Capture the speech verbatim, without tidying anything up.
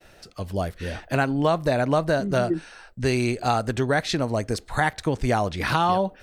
of life. Yeah. And I love that. I love that the the uh, the direction of like this practical theology. How yeah.